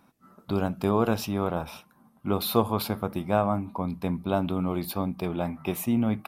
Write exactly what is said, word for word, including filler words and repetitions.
Durante horas y horas, los ojos se fatigaban contemplando un horizonte blanquecino y